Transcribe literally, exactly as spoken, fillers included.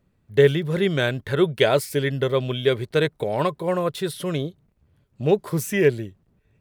Delivery ମ୍ୟାନ୍‌ଠାରୁ gas ସିଲିଣ୍ଡର୍‌ର ମୂଲ୍ୟ ଭିତରେ କ'ଣ କ'ଣ ଅଛି ଶୁଣି ମୁଁ ଖୁସି ହେଲି।